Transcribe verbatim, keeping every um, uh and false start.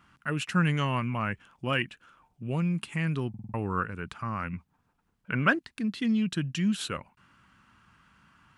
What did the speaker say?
I was turning on my light one candle hour at a time, and meant to continue to do so.